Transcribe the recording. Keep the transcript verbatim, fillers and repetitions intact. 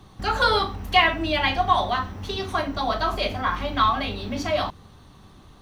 ก็คือแกมีอะไรก็บอกว่าพี่คนโตต้องเสียสละให้น้องอะไรอย่างนี้ไม่ใช่หรอ